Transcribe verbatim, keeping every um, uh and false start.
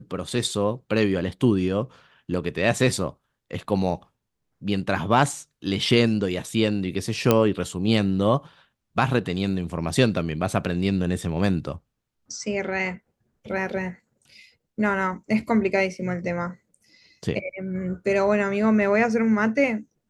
proceso previo al estudio, lo que te da es eso. Es como, mientras vas leyendo y haciendo y qué sé yo, y resumiendo, vas reteniendo información también, vas aprendiendo en ese momento. Sí, re, re, re. No, no, es complicadísimo el tema. Sí. Eh, pero bueno, amigo, me voy a hacer un mate